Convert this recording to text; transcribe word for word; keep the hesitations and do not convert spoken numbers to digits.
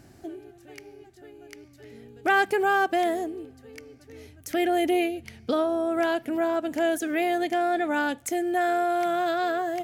Rockin' Robin, Tweedledee, blow Rockin' Robin, cause we're really gonna rock tonight.